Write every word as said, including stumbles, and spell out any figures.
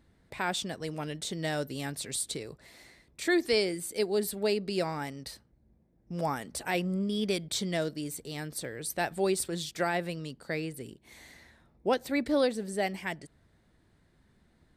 passionately wanted to know the answers to. Truth is, it was way beyond want. I needed to know these answers. That voice was driving me crazy. What Three Pillars of Zen had to